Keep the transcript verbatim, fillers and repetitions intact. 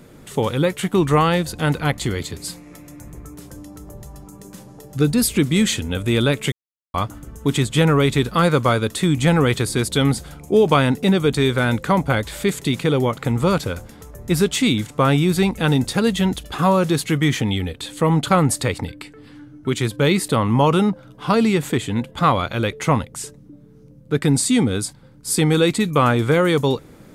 for electrical drives and actuators. The distribution of the electric power, which is generated either by the two generator systems or by an innovative and compact fifty kilowatt converter, is achieved by using an intelligent power distribution unit from Transtechnik, which is based on modern, highly efficient power electronics. The consumers, simulated by variable